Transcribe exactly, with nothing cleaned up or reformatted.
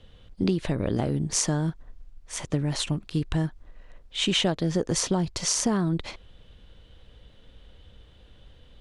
"Leave her alone, sir," said the restaurant keeper. "She shudders at the slightest sound.